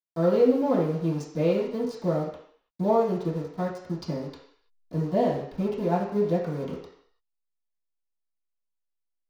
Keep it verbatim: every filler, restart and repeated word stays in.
Early in the morning he was bathed and scrubbed, more than to his heart's content, and then patriotically decorated.